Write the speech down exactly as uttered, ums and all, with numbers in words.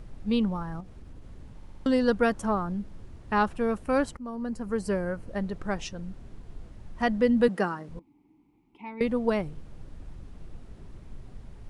Meanwhile, Louis Le Breton, after a first moment of reserve and depression, had been beguiled, carried away.